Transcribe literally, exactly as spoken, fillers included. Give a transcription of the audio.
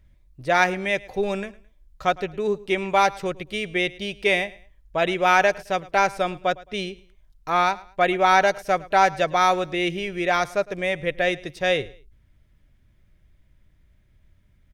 जाहिमे खून, खतडुह किम्बा छोटकी बेटीकेँ परिवारक सबटा सम्पत्ति आ परिवारक सबटा जवाबदेही विरासतमे भेटैत छै।